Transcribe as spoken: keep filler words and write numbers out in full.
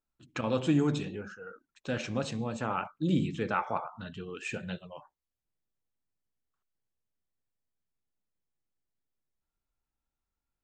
找到最优解，就是在什么情况下利益最大化，那就选那个咯。